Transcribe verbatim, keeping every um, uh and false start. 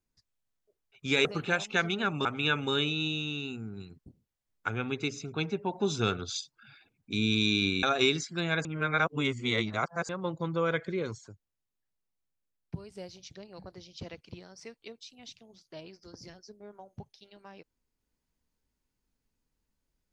E aí, porque acho que a minha, a minha mãe. A minha mãe tem cinquenta e poucos anos. E ela- eles que ganharam essa menina na rua e vi aí atrás da minha mão quando eu era criança. Pois é, a gente ganhou quando a gente era criança. Eu, eu tinha acho que uns dez, doze anos e meu irmão um pouquinho maior.